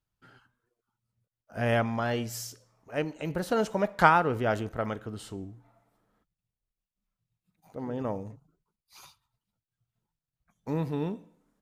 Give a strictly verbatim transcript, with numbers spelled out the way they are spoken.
É, mas é, é impressionante como é caro a viagem pra América do Sul. Também não. Uhum.